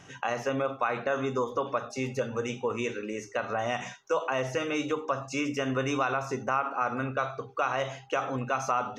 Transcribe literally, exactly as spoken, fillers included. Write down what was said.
ऐसे में फाइटर भी दोस्तों पच्चीस जनवरी को ही रिलीज कर रहे हैं। तो ऐसे में जो पच्चीस जनवरी वाला सिद्धार्थ आनंद का तुक्का है, क्या उनका साथ